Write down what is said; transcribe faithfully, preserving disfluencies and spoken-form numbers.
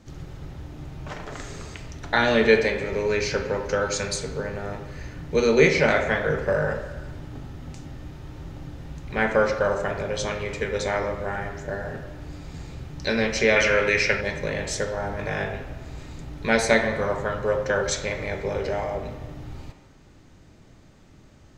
I only did things with Alicia, broke Darks, and Sabrina. With Alicia, I fingered her. My first girlfriend that is on YouTube is I Love Ryan Fair. And then she has her Alicia Mickley Instagram, and then my second girlfriend, Brooke Dirks, gave me a blowjob.